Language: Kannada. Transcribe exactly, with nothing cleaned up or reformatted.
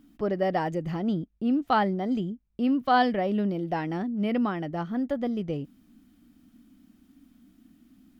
ಪುರದ ರಾಜಧಾನಿ ಇಂಫಾಲ್‌ನಲ್ಲಿ ಇಂಫಾಲ್ ರೈಲು ನಿಲ್ದಾಣ ನಿರ್ಮಾಣದ ಹಂತದಲ್ಲಿದೆ.